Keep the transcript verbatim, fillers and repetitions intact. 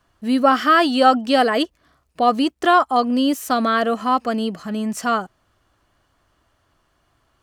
विवाह यज्ञलाई पवित्र अग्नि समारोह पनि भनिन्छ।